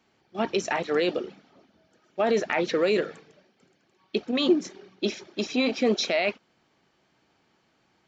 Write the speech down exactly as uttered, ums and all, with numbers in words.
What is iterable? What is iterator? It means if if you can check